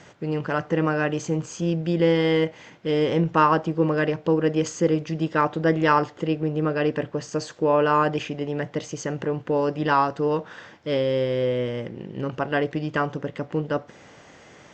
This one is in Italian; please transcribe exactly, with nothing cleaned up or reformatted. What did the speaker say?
quindi un carattere magari sensibile, eh, empatico, magari ha paura di essere giudicato dagli altri, quindi magari per questa scuola decide di mettersi sempre un po' di lato e non parlare più di tanto perché appunto